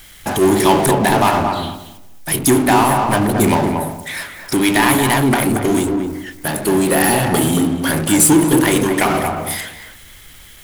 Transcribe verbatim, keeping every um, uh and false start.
Tôi không thích đá banh. Tại trước đó năm lớp mười một tôi đá với đám bạn của tôi và tôi đã bị thằng kia sút với thầy tôi cầm.